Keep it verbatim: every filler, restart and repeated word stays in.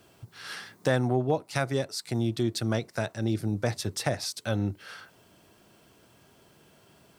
then, well, what caveats can you do to make that an even better test? And